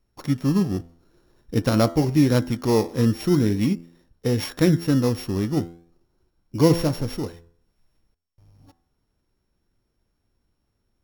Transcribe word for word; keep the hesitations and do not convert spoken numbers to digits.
aurkitu dugu, eta Lapurdi Irratiko entzuleri eskaintzen dauzuegu. Goza zazue.